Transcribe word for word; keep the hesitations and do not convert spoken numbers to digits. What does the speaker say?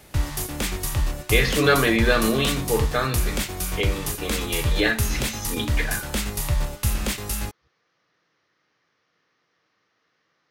Es una medida muy importante en ingeniería sísmica.